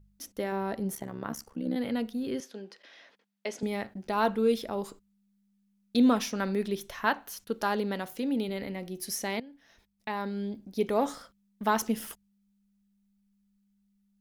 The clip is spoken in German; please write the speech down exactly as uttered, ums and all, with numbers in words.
der in seiner maskulinen Energie ist und es mir dadurch auch immer schon ermöglicht hat, total in meiner femininen Energie zu sein. Ähm, jedoch war es mir